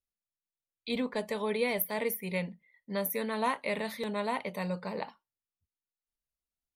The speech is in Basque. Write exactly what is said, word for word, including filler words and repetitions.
Hiru kategoria ezarri ziren: nazionala, erregionala eta lokala.